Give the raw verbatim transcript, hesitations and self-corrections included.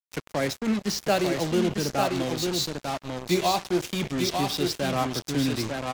to Christ. We need to study a little bit about Moses. The author of Hebrews gives us that opportunity.